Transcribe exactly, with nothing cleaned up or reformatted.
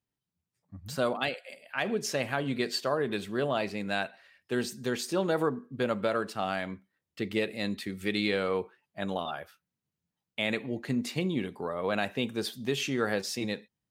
Mm-hmm. So I I would say how you get started is realizing that there's there's still never been a better time to get into video and live, and it will continue to grow. And I think this this year has seen it